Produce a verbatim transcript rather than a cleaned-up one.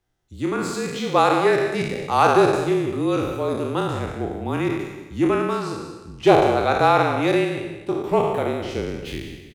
یمن سۭتۍ چھِ واریاہ تِتھۍ عادت یم غٲر فٲیدٕ مند ہیٚکوکھ مٲنِتھ، یمن منٛز جتھ لگاتار نیرٕنۍ تہٕ کھرٛۄکھ کڑٕنۍ شٲمِل چھِ۔